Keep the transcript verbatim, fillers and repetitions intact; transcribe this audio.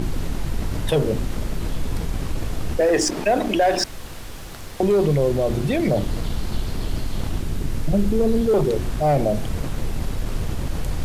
Tabii. Ya eskiden ilaç oluyordu normalde değil mi? Ben kullanılıyordu. Aynen.